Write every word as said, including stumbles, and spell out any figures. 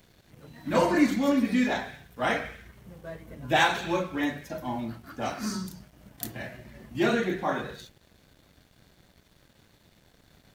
Nobody's willing to do that, right? That's what rent to own does. Okay. The other good part of this.